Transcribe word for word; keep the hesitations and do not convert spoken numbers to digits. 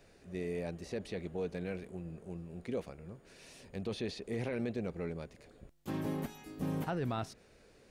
de antisepsia que puede tener un, un, un quirófano, ¿no? Entonces es realmente una problemática. Además,